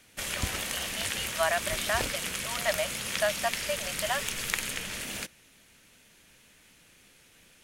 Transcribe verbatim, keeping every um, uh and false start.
द्वारा प्रशासित टूर्नामेंट का सबसे निचला